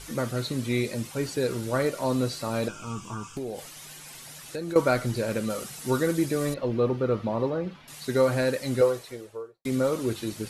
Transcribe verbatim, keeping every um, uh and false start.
by pressing G and place it right on the side of our pool. Then go back into edit mode. We're going to be doing a little bit of modeling, so go ahead and go into vertex mode, which is this